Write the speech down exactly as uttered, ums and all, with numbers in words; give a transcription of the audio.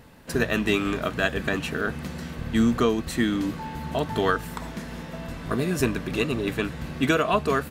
to the ending of that adventure, you go to Altdorf, or maybe it was in the beginning even. You go to Altdorf